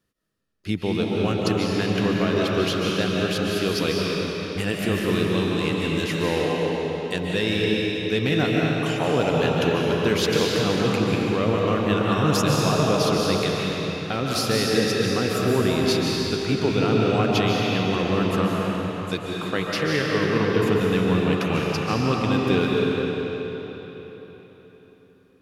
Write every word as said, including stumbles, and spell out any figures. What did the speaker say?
people that want to be mentored by this person, but that person feels like, man, it feels really lonely in, in this role. And they they may not call it a mentor, but they're still kind of looking to grow and learn. And honestly, a lot of us are thinking, I'll just say this, in my forties, the people that I'm watching and want to learn from, the criteria are a little different than they were in my twenties. I'm looking at the